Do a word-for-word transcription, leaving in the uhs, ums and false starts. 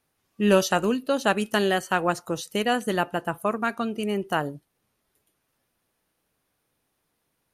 Los adultos habitan las aguas costeras de la plataforma continental.